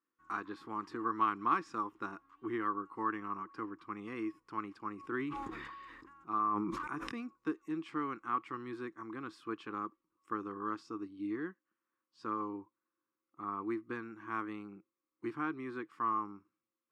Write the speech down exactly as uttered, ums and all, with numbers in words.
I just want to remind myself that we are recording on October twenty-eighth, twenty twenty-three. Um, I think the intro and outro music, I'm going to switch it up for the rest of the year. So uh, we've been having, we've had music from